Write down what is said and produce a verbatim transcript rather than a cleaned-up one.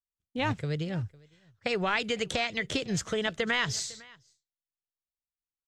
Yeah. Heck of a deal. Okay, why did the cat and her kittens clean up their mess?